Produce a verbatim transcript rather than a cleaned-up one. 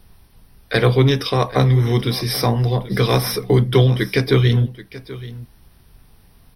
Elle renaîtra à nouveau de ses cendres grâce au don de Catherine.